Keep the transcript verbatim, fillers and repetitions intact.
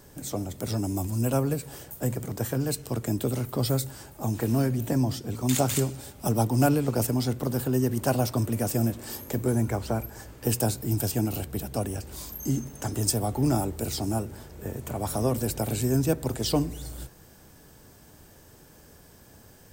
Son las personas más vulnerables, hay que protegerles porque, entre otras cosas, aunque no evitemos el contagio, al vacunarles lo que hacemos es protegerles y evitar las complicaciones que pueden causar estas infecciones respiratorias. Y también se vacuna al personal eh, trabajador de estas residencias porque son